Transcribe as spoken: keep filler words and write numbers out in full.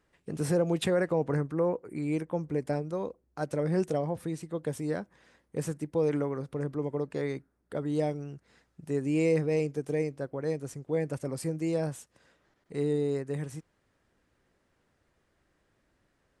Entonces era muy chévere como por ejemplo ir completando a través del trabajo físico que hacía ese tipo de logros. Por ejemplo, me acuerdo que habían de diez, veinte, treinta, cuarenta, cincuenta, hasta los cien días eh, de ejercicio.